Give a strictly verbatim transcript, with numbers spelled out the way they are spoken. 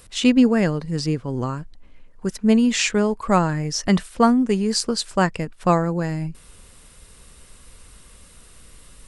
She bewailed his evil lot with many shrill cries, and flung the useless flacket far away.